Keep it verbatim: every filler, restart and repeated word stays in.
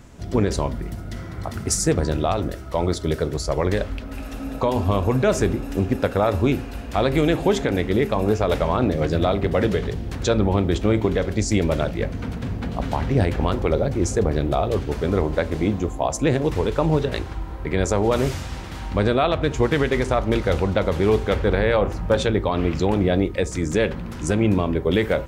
उन्हें सौंप दी। अब इससे भजनलाल में कांग्रेस को लेकर गुस्सा बढ़ गया। हुड्डा से भी उनकी तकरार हुई। हालांकि उन्हें खुश करने के लिए कांग्रेस आलाकमान ने भजनलाल के बड़े बेटे चंद्रमोहन बिश्नोई को डिप्टी सीएम बना दिया। अब पार्टी हाईकमान को लगा कि इससे भजनलाल और भूपेंद्र हुड्डा के बीच जो फासले हैं वो थोड़े कम हो जाएंगे, लेकिन ऐसा हुआ नहीं। भजनलाल अपने छोटे बेटे के साथ मिलकर हुड्डा का विरोध करते रहे और स्पेशल इकोनॉमिक जोन यानी एस सी जेड जमीन मामले को लेकर